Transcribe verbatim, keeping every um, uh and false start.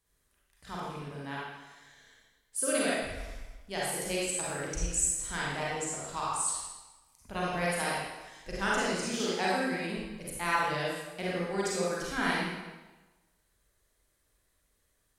complicated than that. So anyway, yes, it takes effort, it takes time, that is a cost. But on the bright side, the content is usually evergreen, it's additive, and it rewards you over time.